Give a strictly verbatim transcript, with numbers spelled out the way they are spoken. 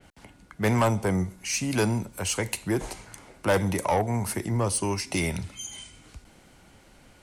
Wenn man beim Schielen erschreckt wird, bleiben die Augen für immer so stehen.